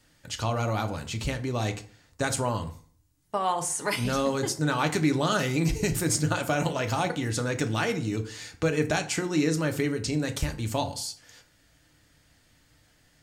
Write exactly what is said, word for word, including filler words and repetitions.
Colorado Avalanche. You can't be like, that's wrong. False, right? No, it's no. I could be lying if it's not. If I don't like hockey or something, I could lie to you. But if that truly is my favorite team, that can't be false.